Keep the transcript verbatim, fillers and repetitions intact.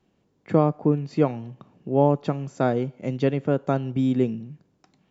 Chua Koon Siong Wong Chong Sai and Jennifer Tan Bee Leng